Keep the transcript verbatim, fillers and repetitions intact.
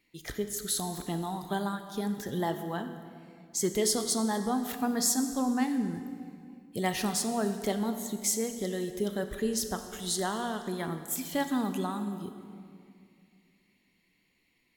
écrite sous son vrai nom, Roland Kent Lavoie. C'était sur son album From a Simple Man. Et la chanson a eu tellement de succès qu'elle a été reprise par plusieurs et en différentes langues.